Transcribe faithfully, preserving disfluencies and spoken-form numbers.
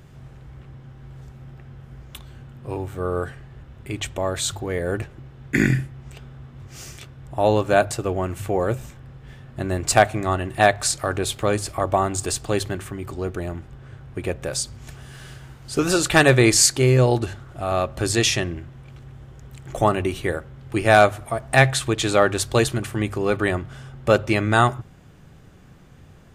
over h bar squared, all of that to the one-fourth, and then tacking on an x, our, displace, our bond's displacement from equilibrium, we get this. So this is kind of a scaled uh, position quantity here. We have our x, which is our displacement from equilibrium, but the amount